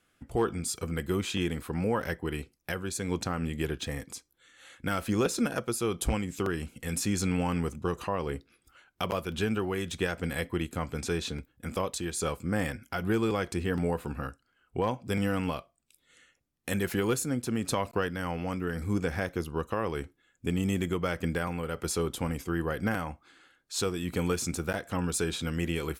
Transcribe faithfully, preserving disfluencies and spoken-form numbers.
Importance of negotiating for more equity every single time you get a chance. Now, if you listen to episode twenty-three in season one with Brooke Harley about the gender wage gap in equity compensation and thought to yourself, man, I'd really like to hear more from her, well, then you're in luck. And if you're listening to me talk right now and wondering who the heck is Brooke Harley, then you need to go back and download episode twenty-three right now so that you can listen to that conversation immediately